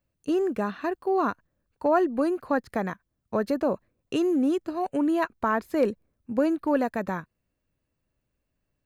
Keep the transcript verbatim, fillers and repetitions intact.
ᱤᱧ ᱜᱟᱦᱟᱨ ᱠᱚᱣᱟᱜ ᱠᱚᱞ ᱵᱟᱹᱧ ᱠᱷᱚᱡ ᱠᱟᱱᱟ ᱚᱡᱮᱫᱚ ᱤᱧ ᱱᱤᱛ ᱦᱚᱸ ᱩᱱᱤᱭᱟᱜ ᱯᱟᱨᱥᱮᱞ ᱵᱟᱹᱧ ᱠᱳᱞ ᱟᱠᱟᱫᱟ ᱾